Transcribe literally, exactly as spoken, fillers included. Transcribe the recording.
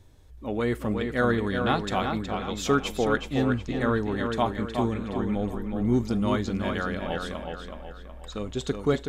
away from away the area from where you're not talking to, it'll search for it in the area where you're talking to, and it'll remove, remove the noise in that area also. So just a quick